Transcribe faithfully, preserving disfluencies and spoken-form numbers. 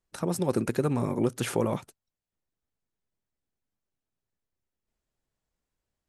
خمس نقط، انت كده ما غلطتش في ولا واحدة.